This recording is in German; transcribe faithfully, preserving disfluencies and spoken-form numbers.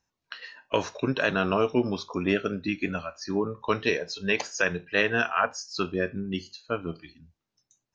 Aufgrund einer neuromuskulären Degeneration konnte er zunächst seine Pläne, Arzt zu werden, nicht verwirklichen.